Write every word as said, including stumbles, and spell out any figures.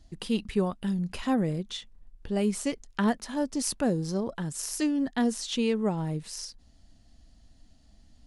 To keep your own carriage, place it at her disposal as soon as she arrives.